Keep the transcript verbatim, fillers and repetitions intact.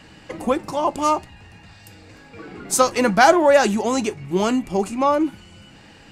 Quick Claw pop? So in a battle royale, you only get one Pokemon?